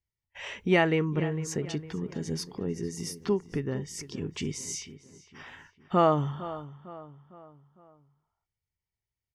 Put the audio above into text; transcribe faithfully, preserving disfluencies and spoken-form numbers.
e a lembrança de todas as coisas estúpidas que eu disse. Oh.